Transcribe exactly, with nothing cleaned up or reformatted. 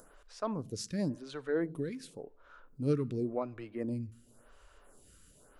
Some of the stanzas are very graceful, notably one beginning,